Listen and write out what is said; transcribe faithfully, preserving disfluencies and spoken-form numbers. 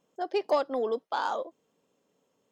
แล้วพี่โกรธหนูหรือเปล่า